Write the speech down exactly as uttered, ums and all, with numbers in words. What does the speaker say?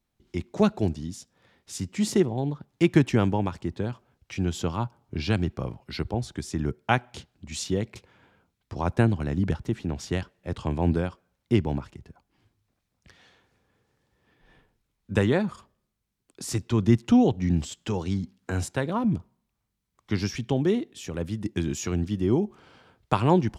Et quoi qu'on dise, si tu sais vendre et que tu es un bon marketeur, tu ne seras jamais pauvre. Je pense que c'est le hack du siècle pour atteindre la liberté financière, être un vendeur et bon marketeur. D'ailleurs, c'est au détour d'une story Instagram que je suis tombé sur, la vid- euh, sur une vidéo parlant du